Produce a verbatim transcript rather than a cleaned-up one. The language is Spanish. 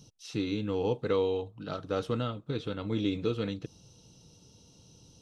Sí, no, pero la verdad suena, pues suena muy lindo, suena interesante.